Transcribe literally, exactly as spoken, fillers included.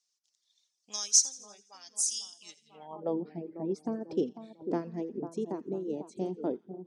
外甥女話知源禾路係喺沙田，但係唔知搭咩嘢車去